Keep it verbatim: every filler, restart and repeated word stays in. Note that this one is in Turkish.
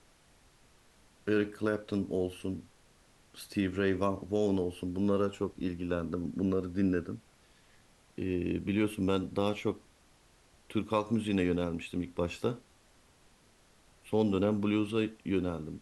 Eric Clapton olsun, Steve Ray Va- Vaughan olsun, bunlara çok ilgilendim. Bunları dinledim. Ee, biliyorsun ben daha çok Türk halk müziğine yönelmiştim ilk başta. Son dönem blues'a yöneldim.